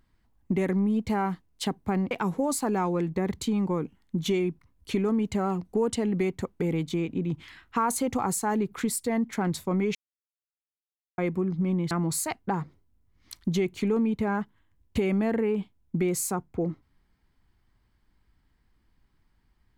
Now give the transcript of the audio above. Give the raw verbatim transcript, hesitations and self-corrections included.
nder mita cappan a hosa lawol dartingol je kilomita gotel be toɓɓere jeɗiɗi ha sai to a sali Christian Transformation Bible Ministry mo seɗɗa je kilomita temerre be sappo.